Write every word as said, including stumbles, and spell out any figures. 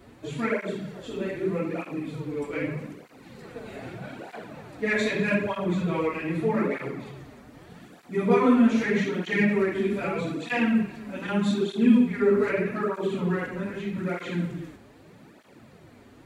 his friends so they could run copies of the Omega. Yes, at that point was one dollar ninety-four a gallon. The Obama administration in January two thousand ten announces new bureaucratic hurdles to American energy production